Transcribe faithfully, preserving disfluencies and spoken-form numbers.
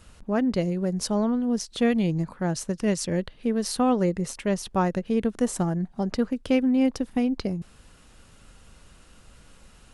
One day, when Solomon was journeying across the desert, he was sorely distressed by the heat of the sun until he came near to fainting.